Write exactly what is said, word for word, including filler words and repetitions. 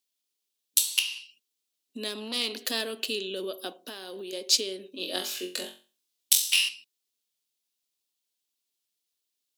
Nam ne en kar okil lowo apar wi achiel e Afrika.